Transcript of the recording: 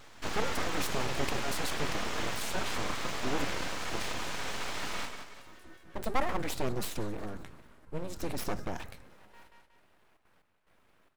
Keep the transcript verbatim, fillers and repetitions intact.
Quanto corrisponde che potesse ascoltare la sexual. But to better understand this story arc, we need to take a step back.